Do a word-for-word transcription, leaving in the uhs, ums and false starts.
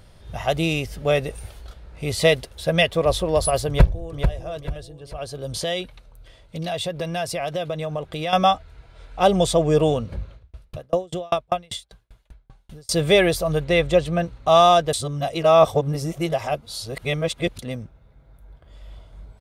a hadith where he said, سمعت رسول الله صلى الله عليه وسلم يقول, I heard the Messenger صلى الله عليه وسلم say, إن أشد الناس عذابا يوم القيامة المصورون. But those who are punished the severest on the day of judgment are the